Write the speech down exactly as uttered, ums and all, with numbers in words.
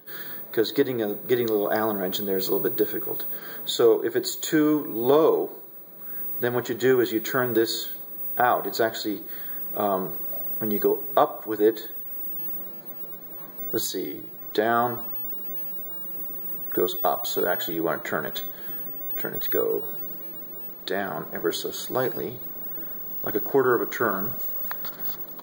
because getting a getting a little Allen wrench in there is a little bit difficult. So if it's too low, then what you do is you turn this out. It's actually um, when you go up with it. Let's see, down goes up. So actually, you want to turn it, turn it to go down ever so slightly, like a quarter of a turn.